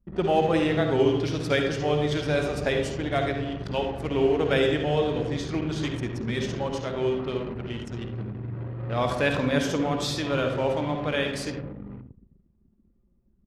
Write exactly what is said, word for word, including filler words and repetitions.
In der Oberliga gegen Olten, das zweite Mal in dieser Saison das Heimspiel gegen die knapp verloren, beide Mal. Was ist der Unterschied zum ersten Match gegen Olten im Vergleich zu heute? Ja, ich denke, am ersten Match waren wir von Anfang an bereit.